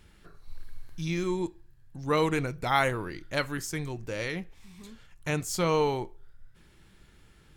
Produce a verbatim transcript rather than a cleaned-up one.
You wrote in a diary every single day. Mm-hmm. And so